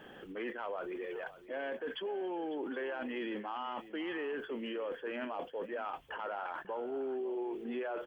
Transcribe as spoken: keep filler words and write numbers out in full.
မေးထားပါသေးတယ်ဗျအဲတချို့လေယာဉ်မြေတွေမှာပေးတယ်ဆိုပြီးတော့စရင်မှာပေါ်ပြထားတာဘဟုမြေယာ